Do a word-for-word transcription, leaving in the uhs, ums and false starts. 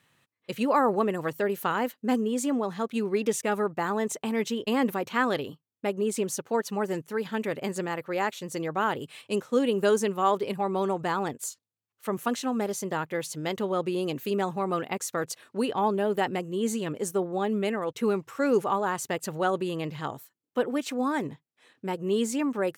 If you are a woman over thirty-five, magnesium will help you rediscover balance, energy, and vitality. Magnesium supports more than three hundred enzymatic reactions in your body, including those involved in hormonal balance. From functional medicine doctors to mental well-being and female hormone experts, we all know that magnesium is the one mineral to improve all aspects of well-being and health. But which one? Magnesium Breakthrough